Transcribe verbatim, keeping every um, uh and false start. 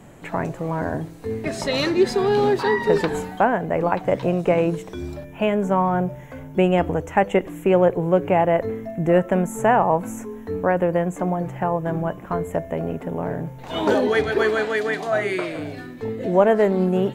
trying to learn. A sandy soil or something? Because it's fun. They like that engaged, hands-on, being able to touch it, feel it, look at it, do it themselves, rather than someone tell them what concept they need to learn. Oh, wait, wait, wait, wait, wait, wait, wait. One of the neat